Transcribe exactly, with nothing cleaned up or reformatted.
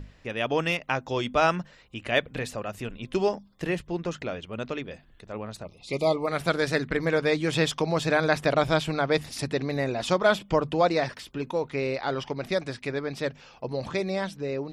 de Abone, Acoipam y C A E P Restauración. Y tuvo tres puntos claves. Bonet Oliver, ¿qué tal? Buenas tardes. ¿Qué tal? Buenas tardes. El primero de ellos es cómo serán las terrazas una vez se terminen las obras. Portuaria explicó que a los comerciantes que deben ser homogéneas de un